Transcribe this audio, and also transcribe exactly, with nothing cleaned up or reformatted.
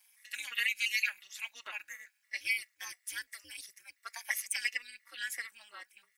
इतनी उम्मीद नहीं है कि हम दूसरों को उतार दें। ये इतना अच्छा तुम नहीं, तुम्हें पता कैसे चला कि मैं खुला सिर्फ मंगवाती हूँ।